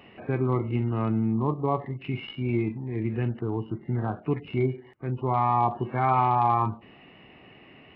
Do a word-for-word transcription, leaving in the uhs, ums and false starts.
țărilor din nordul Africii și, evident, o susținere a Turciei pentru a putea